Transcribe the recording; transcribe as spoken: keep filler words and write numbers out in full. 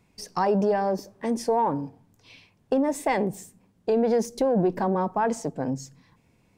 ideas, and so on. In a sense, images too become our participants.